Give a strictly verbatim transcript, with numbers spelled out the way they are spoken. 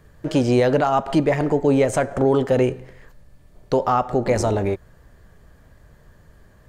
कीजिए, अगर आपकी बहन को कोई ऐसा ट्रोल करे तो आपको कैसा लगेगा।